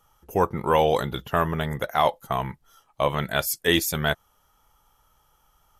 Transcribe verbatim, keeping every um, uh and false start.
important role in determining the outcome of an asymmetric